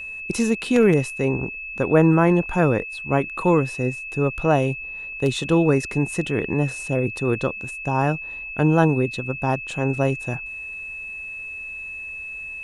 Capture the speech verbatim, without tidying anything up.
It is a curious thing that when minor poets write choruses to a play, they should always consider it necessary to adopt the style and language of a bad translator.